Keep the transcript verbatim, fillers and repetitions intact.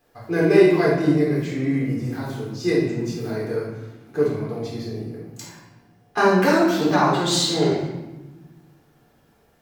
那那一块地那个区域以及它所建筑起来的各种的东西是你的？嗯，刚刚提到就是